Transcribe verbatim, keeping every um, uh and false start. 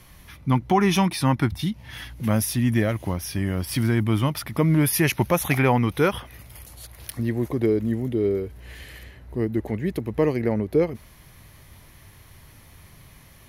Donc pour les gens qui sont un peu petits, ben c'est l'idéal quoi. C'est euh, si vous avez besoin, parce que comme le siège peut pas se régler en hauteur, niveau de niveau de, de conduite, on peut pas le régler en hauteur.